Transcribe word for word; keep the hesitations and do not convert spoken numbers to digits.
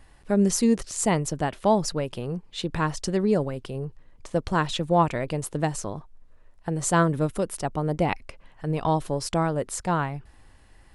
From the soothed sense of that false waking, she passed to the real waking, to the plash of water against the vessel, and the sound of a footstep on the deck, and the awful starlit sky.